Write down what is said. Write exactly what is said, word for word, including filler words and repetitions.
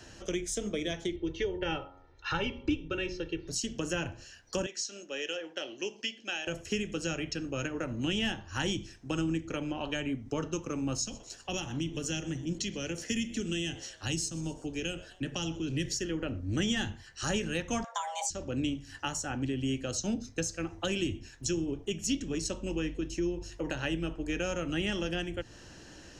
Correction भइराखेको थियो, एउटा हाई पिक बनाइसकेपछि बजार करेक्सन भएर एउटा लो पिकमा आएर फेरि बजार रिटर्न भएर एउटा नयाँ हाई बनाउने क्रममा अगाडि बढ्दो क्रममा छ। अब हामी बजारमा इन्ट्री भएर फेरि त्यो नयाँ हाईसम्म पुगेर नेपालको नेप्सेले एउटा नयाँ हाई रेकर्ड तान्नेछ भन्ने आशा हामीले लिएका छौँ। त्यसकारण अहिले जो एक्जिट भइसक्नु भएको थियो एउटा हाईमा पुगेर र नयाँ लगानी